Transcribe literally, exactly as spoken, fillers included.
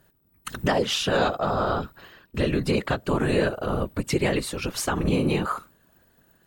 Дальше для людей, которые потерялись уже в сомнениях,